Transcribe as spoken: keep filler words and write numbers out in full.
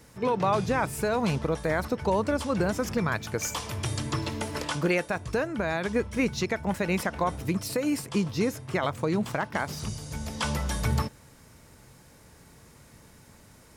Global de ação em protesto contra as mudanças climáticas. Greta Thunberg critica a conferência C O P vinte e seis e diz que ela foi um fracasso.